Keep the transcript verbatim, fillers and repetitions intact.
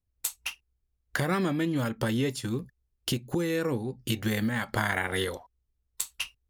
Karama me nywal pa Yecu kikwero i dwe me apar aryo.